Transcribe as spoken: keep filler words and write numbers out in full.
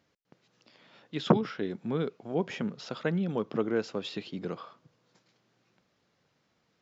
И слушай, мы, в общем, сохраним мой прогресс во всех играх.